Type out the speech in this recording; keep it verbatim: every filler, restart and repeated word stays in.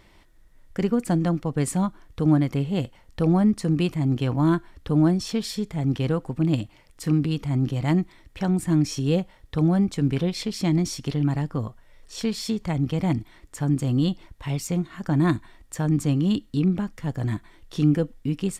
그리고 전동법에서 동원에 대해 동원 준비 단계와 동원 실시 단계로 구분해 준비 단계란 평상시에 동원 준비를 실시하는 시기를 말하고 실시 단계란 전쟁이 발생하거나 전쟁이 임박하거나 긴급 위기